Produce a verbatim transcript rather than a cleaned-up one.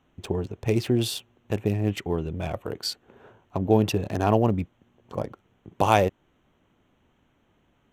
towards the Pacers' advantage or the Mavericks. I'm going to, and I don't want to be like biased.